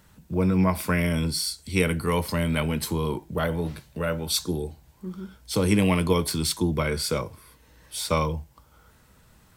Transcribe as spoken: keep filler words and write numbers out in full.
one of my friends, he had a girlfriend that went to a rival rival school. Mm-hmm. So he didn't want to go to the school by himself. So